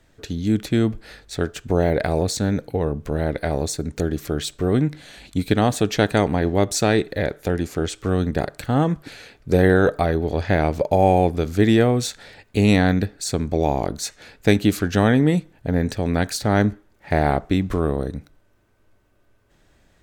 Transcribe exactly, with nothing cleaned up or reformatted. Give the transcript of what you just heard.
to YouTube, search Brad Allison or Brad Allison thirty-first Brewing. You can also check out my website at thirty-first brewing dot com. There I will have all the videos and some blogs. Thank you for joining me, and until next time, happy brewing.